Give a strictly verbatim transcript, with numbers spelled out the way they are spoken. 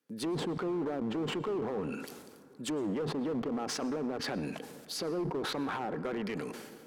जेसुकै वा जोसुकै होन् जो यस यज्ञमा संलग्न छन् सबैको संहार गरिदिनु।